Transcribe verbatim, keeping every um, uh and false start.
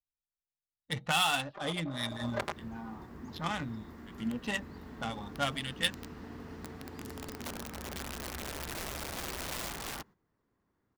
Estaba ahí en, en, en, en la, ¿cómo se llama? En, en Pinochet, estaba cuando estaba Pinochet.